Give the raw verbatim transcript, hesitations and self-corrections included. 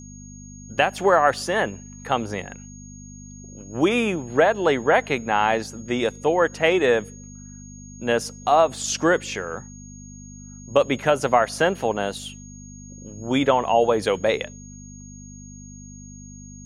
that's where our sin comes in. We readily recognize the authoritativeness of Scripture, but because of our sinfulness, we don't always obey it.